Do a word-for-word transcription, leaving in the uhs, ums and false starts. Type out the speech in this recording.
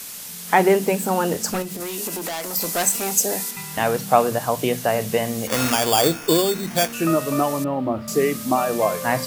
I didn't think someone at twenty-three could be diagnosed with breast cancer. I was probably the healthiest I had been in my life. Early detection of a melanoma saved my life. I